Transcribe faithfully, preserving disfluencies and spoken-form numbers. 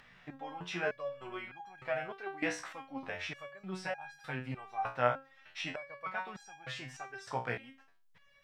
din poruncile Domnului, lucruri care nu trebuiesc făcute și făcându-se astfel vinovată, și dacă păcatul săvârșit s-a descoperit,